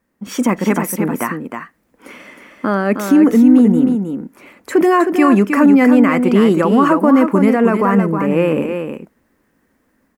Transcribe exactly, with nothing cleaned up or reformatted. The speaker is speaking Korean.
시작을 해봤습니다. 해봤습니다. 어, 김은미님, 초등학교 육 학년인 아들이 영어 학원에 보내달라고 하는데